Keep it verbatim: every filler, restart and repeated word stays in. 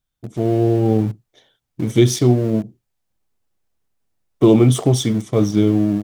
Vou ver se eu pelo menos consigo fazer o